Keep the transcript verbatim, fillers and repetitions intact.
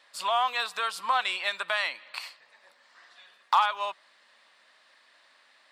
As long as there's money in the bank, I will